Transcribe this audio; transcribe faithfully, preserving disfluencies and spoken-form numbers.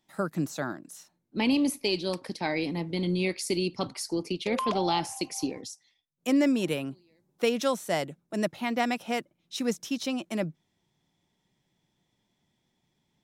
her concerns. My name is Thejal Katari, and I've been a New York City public school teacher for the last six years. In the meeting, Thejal said when the pandemic hit, she was teaching in a